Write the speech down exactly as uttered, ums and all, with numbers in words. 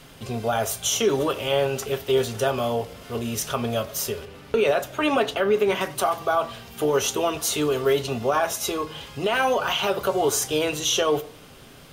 you can blast two, and if there's a demo release coming up soon. So yeah, that's pretty much everything I had to talk about for Storm two and Raging Blast two. Now I have a couple of scans to show.